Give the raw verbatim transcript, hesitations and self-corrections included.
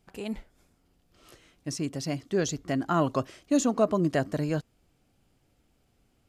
Ja siitä se työ sitten alkoi. Joensuun kaupunginteatterin johtaja